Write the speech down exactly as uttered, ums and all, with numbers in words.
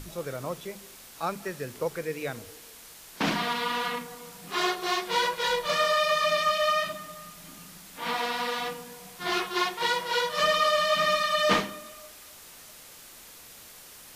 de la noche antes del toque de Diana.